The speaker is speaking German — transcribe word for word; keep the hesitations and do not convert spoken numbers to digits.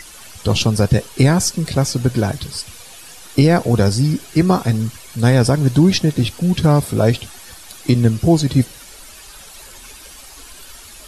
doch schon seit der ersten Klasse begleitest, er oder sie immer ein, naja, sagen wir durchschnittlich guter, vielleicht in einem positiv